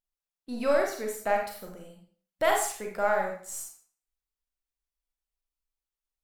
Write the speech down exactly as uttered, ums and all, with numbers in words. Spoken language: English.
Yours respectfully. Best regards.